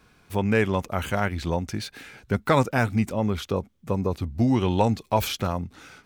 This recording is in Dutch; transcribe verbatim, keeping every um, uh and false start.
van Nederland agrarisch land is, dan kan het eigenlijk niet anders dat, dan dat de boeren land afstaan